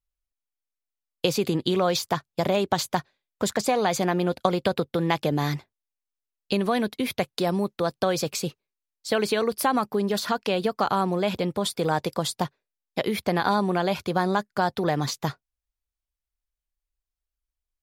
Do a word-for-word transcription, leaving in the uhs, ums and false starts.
Esitin iloista ja reipasta, koska sellaisena minut oli totuttu näkemään. En voinut yhtäkkiä muuttua toiseksi. Se olisi ollut sama kuin jos hakee joka aamu lehden postilaatikosta ja yhtenä aamuna lehti vain lakkaa tulemasta.